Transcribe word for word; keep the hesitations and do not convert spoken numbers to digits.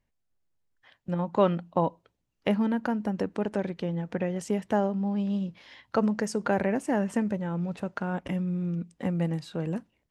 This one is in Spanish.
No, con O. Es una cantante puertorriqueña, pero ella sí ha estado muy, como que su carrera se ha desempeñado mucho acá en, en Venezuela.